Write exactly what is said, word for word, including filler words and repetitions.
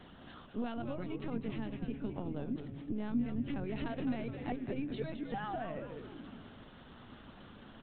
Well, I've already told you how to pickle olives. Now I'm going to tell you how to make a beetroot salad.